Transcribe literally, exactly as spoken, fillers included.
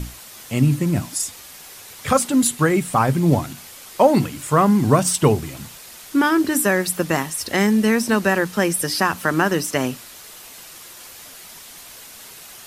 anything else. Custom Spray five in one, only from Rust-Oleum. Mom deserves the best, and there's no better place to shop for Mother's Day